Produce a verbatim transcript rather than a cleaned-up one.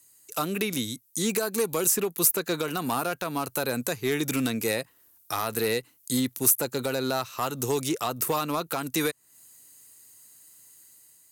ಅಂಗ್ಡಿಲಿ ಈಗಾಗ್ಲೇ ಬಳ್ಸಿರೋ ಪುಸ್ತಕಗಳ್ನ ಮಾರಾಟ ಮಾಡ್ತಾರೆ ಅಂತ ಹೇಳಿದ್ರು ನಂಗೆ. ಆದ್ರೆ ಈ ಪುಸ್ತಕಗಳೆಲ್ಲ ಹರ್ದ್ಹೋಗಿ ಅಧ್ವಾನವಾಗ್ ಕಾಣ್ತಿವೆ.